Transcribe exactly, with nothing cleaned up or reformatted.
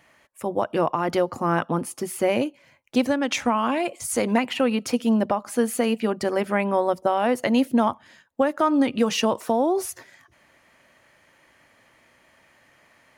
for what your ideal client wants to see. Give them a try. So make sure you're ticking the boxes, see if you're delivering all of those. And if not, work on the, your shortfalls.